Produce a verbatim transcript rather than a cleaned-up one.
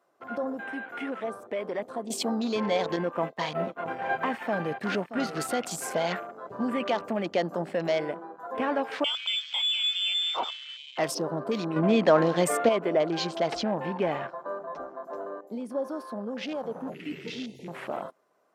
dans le plus pur respect de la tradition millénaire de nos campagnes. Afin de toujours plus vous satisfaire, nous écartons les canetons femelles, car leur foi... Elles seront éliminées dans le respect de la législation en vigueur. Les oiseaux sont logés avec le plus grand confort.